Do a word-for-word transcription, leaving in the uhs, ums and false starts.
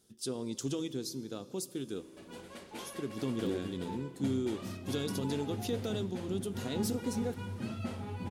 일정이 조정이 됐습니다. 코스필드 수들의 무덤이라고 네. 불리는 그 구장에서 던지는 걸 피했다는 부분은 좀 다행스럽게 생각.